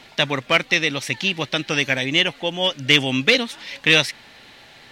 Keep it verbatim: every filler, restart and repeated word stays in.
por parte de los equipos, tanto de carabineros como de bomberos, creo